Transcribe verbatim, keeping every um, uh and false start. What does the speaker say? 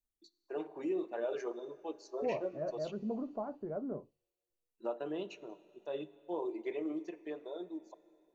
tranquilo, tá ligado? Jogando, pô, Pô, deslanchando. é, é pra ser uma grupo fácil, tá ligado, meu? Exatamente, meu. E tá aí, pô, Grêmio e Inter penando,